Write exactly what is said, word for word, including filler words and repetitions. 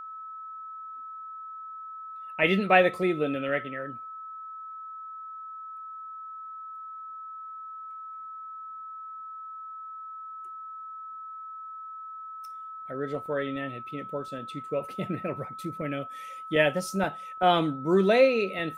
I didn't buy the Cleveland in the Wrecking Yard. My original four eighty-nine had peanut porks and a two twelve Cam Edelbrock two point oh. Yeah, this is not um, brulee and